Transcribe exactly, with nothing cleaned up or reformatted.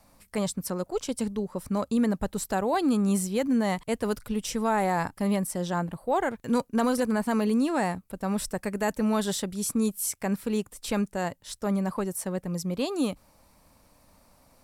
Конечно, целая куча этих духов, но именно потусторонняя, неизведанная — это вот ключевая конвенция жанра хоррор. Ну, на мой взгляд, она самая ленивая, потому что когда ты можешь объяснить конфликт чем-то, что не находится в этом измерении,